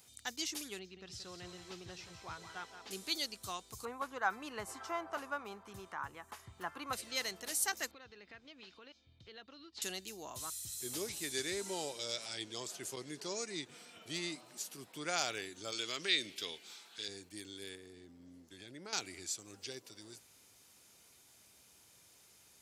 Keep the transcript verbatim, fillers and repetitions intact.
a dieci milioni di persone nel duemilacinquanta. L'impegno di Coop coinvolgerà milleseicento allevamenti in Italia. La prima filiera interessata è quella delle carni avicole e la produzione di uova. E noi chiederemo eh, ai nostri fornitori di strutturare l'allevamento eh, delle, degli animali che sono oggetto di questo